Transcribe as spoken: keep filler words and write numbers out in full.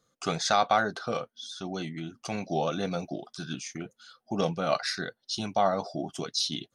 准沙巴日特是位于中国内蒙古自治区呼伦贝尔市新巴尔虎左旗